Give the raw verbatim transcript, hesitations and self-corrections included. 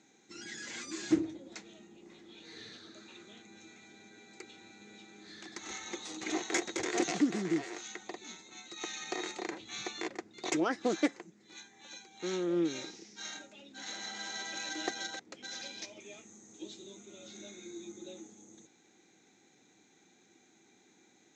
What? Hmm.